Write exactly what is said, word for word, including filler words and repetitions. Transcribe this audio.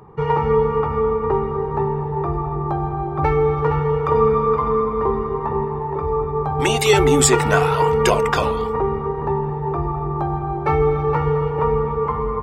media music now dot com